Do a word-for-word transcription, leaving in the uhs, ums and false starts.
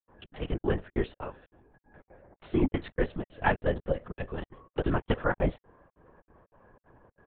Take it live for yourself. See, it's Christmas. I said play quick, but I'm not surprised.